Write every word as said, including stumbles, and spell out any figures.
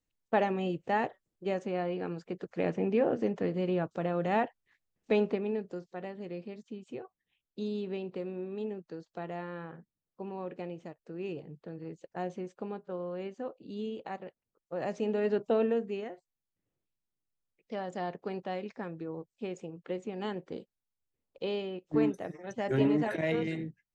para meditar, ya sea, digamos, que tú creas en Dios, entonces sería para orar, veinte minutos para hacer ejercicio y veinte minutos para como organizar tu día. Entonces haces como todo eso y ar- haciendo eso todos los días te vas a dar cuenta del cambio que es impresionante. Eh, Mm, Cuéntame, o sea, Yo ¿tienes nunca hábitos? he,